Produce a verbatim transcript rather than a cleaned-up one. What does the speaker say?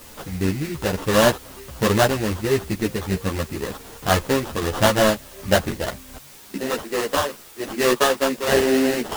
de militar feas formaron os dez piquetes informativos. Alfonso Lozada, da Pita.